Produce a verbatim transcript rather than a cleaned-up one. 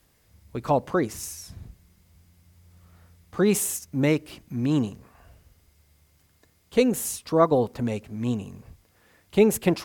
we call priests. Priests make meaning. Kings struggle to make meaning. Kings can